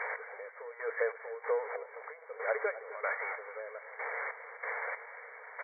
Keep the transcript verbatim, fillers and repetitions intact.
そういう戦法と職員とのやり取りの話でございます。